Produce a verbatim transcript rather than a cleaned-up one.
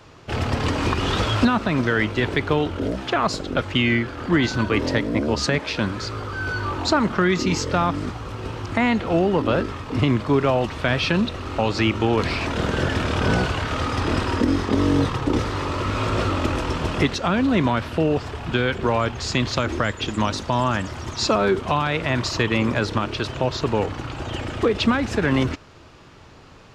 Nothing very difficult, just a few reasonably technical sections. Some cruisy stuff, and all of it in good old-fashioned Aussie bush. It's only my fourth dirt ride since I fractured my spine, so I am sitting as much as possible, which makes it an interesting